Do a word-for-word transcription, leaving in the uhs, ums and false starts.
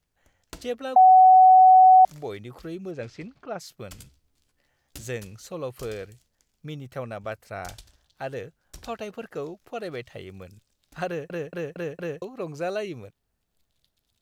जेब्ला बयनिख्रुइ मोजांसिन क्लासमोन। जों सल'फोर, मिनिथावना बाथ्रा आरो फावथाइफोरखौ फरायबाय थायोमोन आरो रंजालायोमोन।